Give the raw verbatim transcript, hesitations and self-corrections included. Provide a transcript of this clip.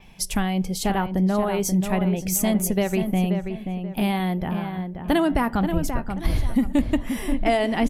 trying to shut out the noise and try to make sense of everything. And uh, then I went back on Facebook. And I